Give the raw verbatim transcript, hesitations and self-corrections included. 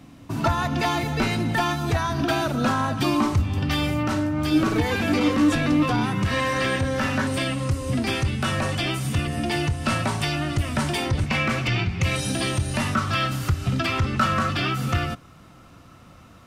Bagai bintang yang berlagu, reggae cintaku.